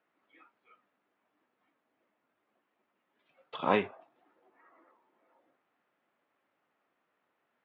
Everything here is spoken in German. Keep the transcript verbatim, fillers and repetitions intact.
drei